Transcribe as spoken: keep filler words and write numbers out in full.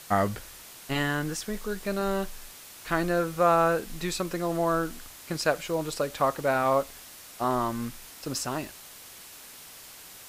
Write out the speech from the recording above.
Ab. And this week we're gonna kind of uh, do something a little more conceptual, just like talk about um, some science.